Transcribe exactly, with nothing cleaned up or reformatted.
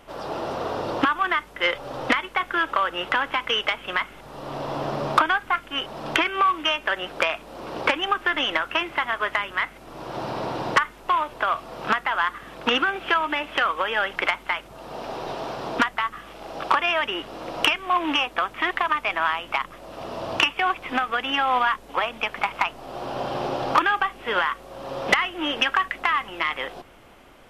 まもなく成田空港に到着いたします。この先検問ゲートにて手荷物類の検査がございます。パスポートまたは身分証明書をご用意ください。またこれより検問ゲート通過までの間、化粧室のご利用はご遠慮ください。このバスは第二旅客ターミナル